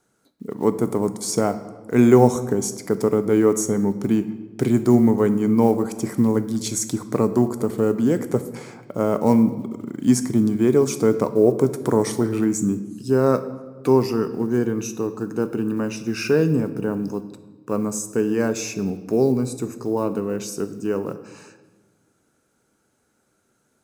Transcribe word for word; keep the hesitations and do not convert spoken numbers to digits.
Вот эта вот вся легкость, которая дается ему при придумывании новых технологических продуктов и объектов, он искренне верил, что это опыт прошлых жизней. Я тоже уверен, что когда принимаешь решение, прям вот по-настоящему полностью вкладываешься в дело,